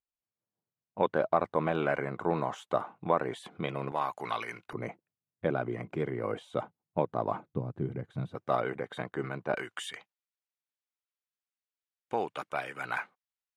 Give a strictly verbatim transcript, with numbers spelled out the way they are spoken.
Ote Arto Mellerin runosta Varis minun vaakunalintuni elävien kirjoissa, Otava tuhatyhdeksänsataayhdeksänkymmentäyksi. Poutapäivänä.